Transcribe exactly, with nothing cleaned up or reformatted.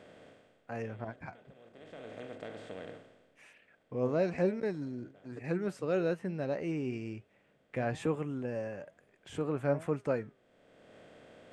ايوه معاك حق. انت ما قلتليش عن الحلم بتاعك الصغير. والله الحلم ال... الحلم الصغير دلوقتي ان الاقي كشغل، شغل فاهم فول تايم.